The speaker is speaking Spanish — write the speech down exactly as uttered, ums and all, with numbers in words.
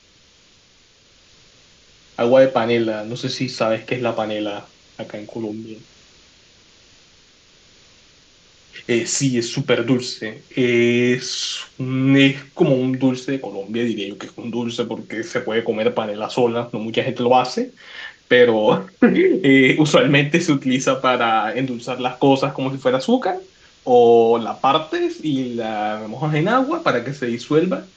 Agua de panela, no sé si sabes qué es la panela acá en Colombia. Eh, sí, es súper dulce. Es, un- es como un dulce de Colombia, diría yo que es un dulce porque se puede comer panela sola, no mucha gente lo hace, pero eh, usualmente se utiliza para endulzar las cosas como si fuera azúcar, o la partes y la remojas en agua para que se disuelva